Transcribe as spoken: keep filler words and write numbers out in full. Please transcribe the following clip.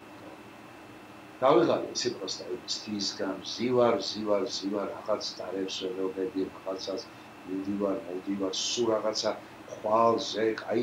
დავიღალე ესე პროსტა ცთისგან ზივარ ზივარ ზივარ რაღაც დარებს ვეუბნები რაღაცას მივდივარ მოვდივარ სულ რაღაცა ხვალზე აი